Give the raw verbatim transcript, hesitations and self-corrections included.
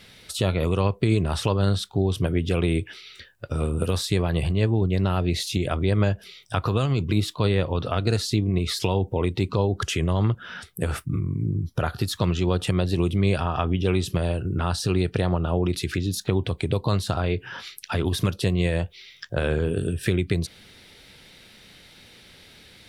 vzťah Európy. Na Slovensku sme videli rozsievanie hnevu, nenávisti a vieme, ako veľmi blízko je od agresívnych slov politikov k činom v praktickom živote medzi ľuďmi a, a videli sme násilie priamo na ulici, fyzické útoky, dokonca aj, aj usmrtenie e, Filipín.